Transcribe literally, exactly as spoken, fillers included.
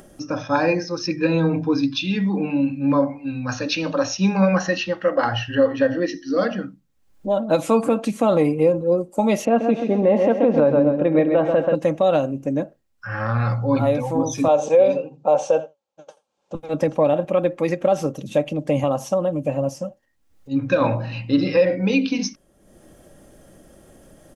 faz, você ganha um positivo, um, uma, uma setinha para cima ou uma setinha para baixo. Já, já viu esse episódio? Não, foi o que eu te falei. Eu, eu comecei a assistir nesse episódio, no primeiro da sétima temporada, entendeu? Ah, ou Aí eu então vou você. fazer a sétima temporada para depois ir para as outras, já que não tem relação, né? Muita relação. Então, ele é meio que eles